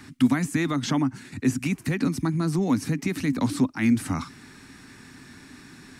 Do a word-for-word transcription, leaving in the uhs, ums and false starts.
Du weißt selber, schau mal, es geht, fällt uns manchmal so, es fällt dir vielleicht auch so einfach.